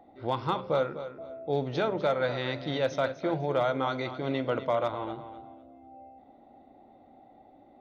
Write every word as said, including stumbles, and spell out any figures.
वहाँ पर ऑब्जर्व कर रहे हैं कि ऐसा क्यों हो रहा है, मैं आगे क्यों नहीं बढ़ पा रहा हूँ।